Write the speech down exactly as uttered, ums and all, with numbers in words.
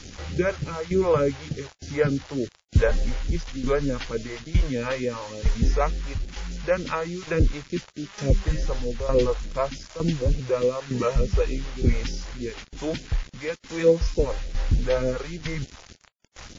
Dan Ayu lagi action tuh. Dan Ikis juga nyapa dedinya yang lagi sakit. Dan Ayu dan Ikis ucapin semoga lekas sembuh dalam bahasa Inggris, yaitu get well soon dari Bibi.